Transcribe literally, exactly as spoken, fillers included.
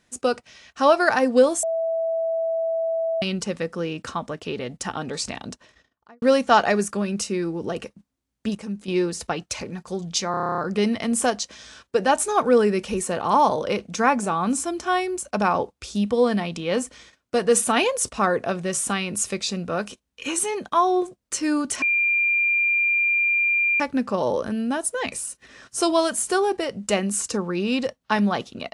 book. However, I will say scientifically complicated to understand. I really thought I was going to like be confused by technical jargon and such, but that's not really the case at all. It drags on sometimes about people and ideas, but the science part of this science fiction book isn't all too te- technical, and that's nice. So while it's still a bit dense to read, I'm liking it.